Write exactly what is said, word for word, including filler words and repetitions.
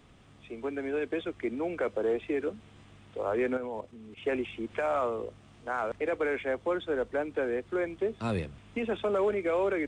cincuenta millones de pesos que nunca aparecieron, todavía no hemos iniciado licitado, nada. Era para el refuerzo de la planta de efluentes. Ah, bien. Y esas son las únicas obras que